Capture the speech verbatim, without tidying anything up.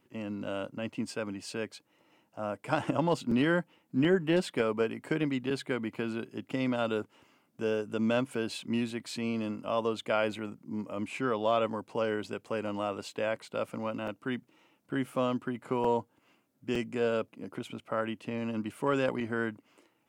in uh, nineteen seventy-six. Uh, kind of almost near near disco, but it couldn't be disco because it, it came out of the the Memphis music scene, and all those guys are, I'm sure a lot of them were players that played on a lot of the Stax stuff and whatnot. Pretty pretty fun, pretty cool, big uh, Christmas party tune. And before that, we heard